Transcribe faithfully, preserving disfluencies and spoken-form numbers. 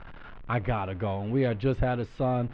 I gotta go. And we had just had a son